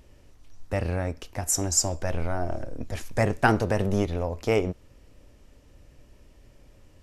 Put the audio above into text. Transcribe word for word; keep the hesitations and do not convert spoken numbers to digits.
per, che cazzo ne so, per, per, per tanto per dirlo, ok?